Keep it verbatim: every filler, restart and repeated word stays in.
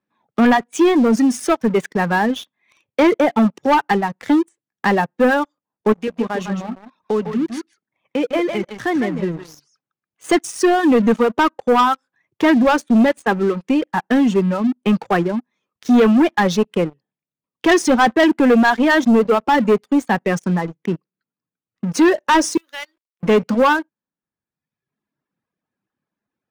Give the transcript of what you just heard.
On la tient dans une sorte d'esclavage. Elle est en proie à la crainte, à la peur, au découragement, au doute, et elle est très nerveuse. Cette sœur ne devrait pas croire qu'elle doit soumettre sa volonté à un jeune homme incroyant qui est moins âgé qu'elle. Qu'elle se rappelle que le mariage ne doit pas détruire sa personnalité. Dieu a sur elle des droits